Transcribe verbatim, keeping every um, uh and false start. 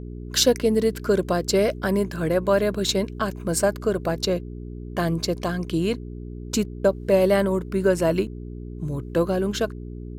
लक्ष केंद्रीत करपाचे आनी धडे बरे भशेन आत्मसात करपाचे तांचे तांकीर चित्त पेल्यान ओडपी गजाली मोडट्यो घालूंक शकतात.